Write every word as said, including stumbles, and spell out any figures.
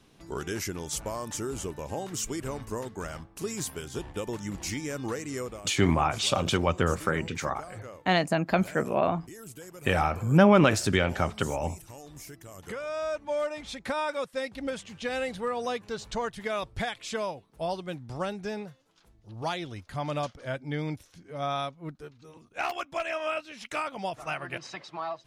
For additional sponsors of the Home Sweet Home program, please visit W G N radio dot com. Too much onto what they're afraid to try. And it's uncomfortable. Yeah, no one likes to be uncomfortable. Good morning, Chicago. Thank you, Mister Jennings. We're going to light this torch. We got a packed show. Alderman Brendan Riley coming up at noon. Uh, with the, Elwood Buddy, I'm in Chicago. I'm all flabbergasted. Six miles.